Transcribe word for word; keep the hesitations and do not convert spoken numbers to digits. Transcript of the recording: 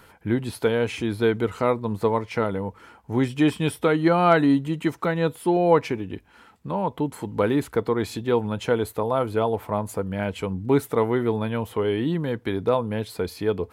Люди, стоящие за Эберхардом, заворчали: «Вы здесь не стояли, идите в конец очереди!» Но тут футболист, который сидел в начале стола, взял у Франца мяч. Он быстро вывел на нем свое имя и передал мяч соседу.